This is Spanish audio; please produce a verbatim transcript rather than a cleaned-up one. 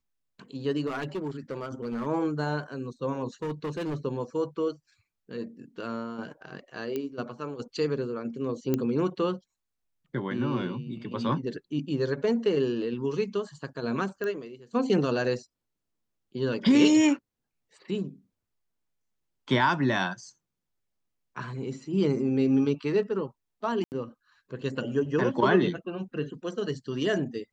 Y yo digo, ay, qué burrito más buena onda, ah, nos tomamos fotos, él nos tomó fotos, eh, ah, ah, ahí la pasamos chévere durante unos cinco minutos Qué bueno, ¿no? ¿Y qué y, y, pasó? de, y- y de repente el, el burrito se saca la máscara y me dice, son cien dólares. Y yo, ¿qué? ¿Qué? Sí, ¿Qué hablas? ay, sí, eh, me, me me quedé pero pálido, porque hasta, yo, yo Tal solo venía cual. con un presupuesto de estudiante.